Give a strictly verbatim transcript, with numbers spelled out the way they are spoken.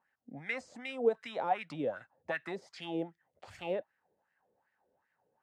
miss me with the idea that this team can't